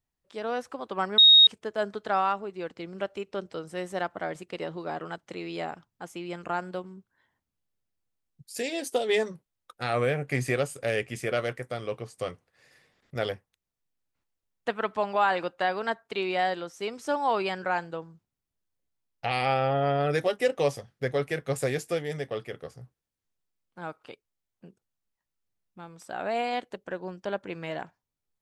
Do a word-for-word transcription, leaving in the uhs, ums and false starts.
quiero es como tomarme un poquito de tanto trabajo y divertirme un ratito, entonces era para ver si querías jugar una trivia así bien random. Sí, está bien. A ver, quisieras, eh, quisiera ver qué tan locos están. Dale. Te propongo algo, te hago una trivia de los Simpson o bien random. Ah, de cualquier cosa, de cualquier cosa. Yo estoy bien de cualquier cosa. Ok, vamos a ver, te pregunto la primera.